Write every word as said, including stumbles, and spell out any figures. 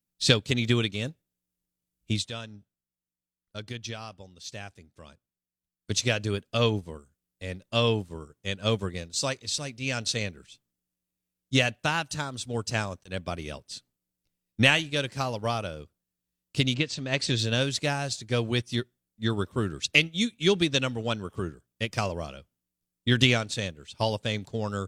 So can he do it again? He's done a good job on the staffing front, but you got to do it over and over and over again. It's like it's like Deion Sanders. You had five times more talent than everybody else. Now you go to Colorado. Can you get some X's and O's guys to go with your, your recruiters? And you, you'll be the number one recruiter at Colorado. You're Deion Sanders, Hall of Fame corner,